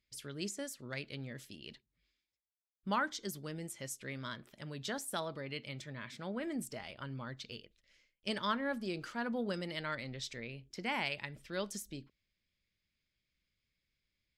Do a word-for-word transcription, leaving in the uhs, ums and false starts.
releases right in your feed. March is Women's History Month, and we just celebrated International Women's Day on March eighth. In honor of the incredible women in our industry, today I'm thrilled to speak